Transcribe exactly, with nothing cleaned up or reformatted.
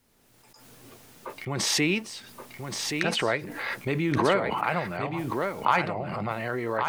You want seeds? You want seeds? That's right. Maybe you That's grow. Right. I don't know. Maybe you grow. I, I don't. don't know. I'm not an area where I